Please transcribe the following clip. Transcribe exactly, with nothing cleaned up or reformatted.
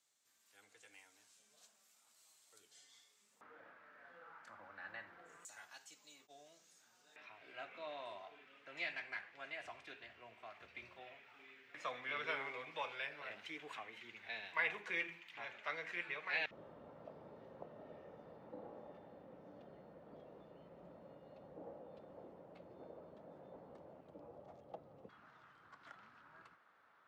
แล้วมันก็จะแนวเนี้ยปืดโอ้โหหนาแน่นสามอาทิตย์นี่โค้งแล้วก็ตรงเนี้ยหนักๆวันนี้สองจุดเนี่ยลงคอร์ดกับปิงโค้งส่งเรือไปทางถนนบนเลยที่ภูเขาอีกทีนึงไม่ทุกคืนตอนกลางคืนเดี๋ยวไม่